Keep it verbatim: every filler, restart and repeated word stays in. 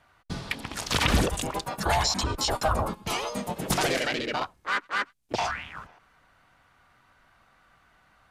フラッシュショット。